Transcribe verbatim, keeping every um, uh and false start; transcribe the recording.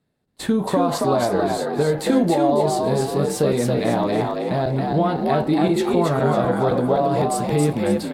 two crossed ladders. There are two walls, as let's say in an alley, and one at the each corner of where the wall hits the pavement.